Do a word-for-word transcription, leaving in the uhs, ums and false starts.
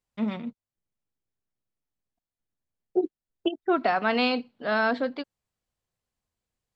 হুম। কিছুটা মানে আহ, সত্যি